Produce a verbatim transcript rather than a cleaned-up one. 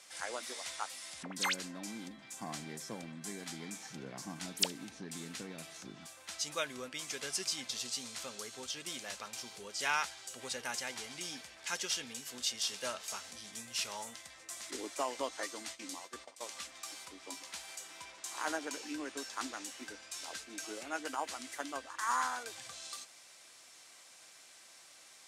台湾就完蛋。我们的农民哈也受我们这个连指了哈，他就一直连都要指。尽管吕文彬觉得自己只是尽一份微薄之力来帮助国家，不过在大家眼里，他就是名副其实的防疫英雄。我到到台中去嘛，我就跑到台中。啊，那个因为都常常去的老顾客，那个老板看到的啊。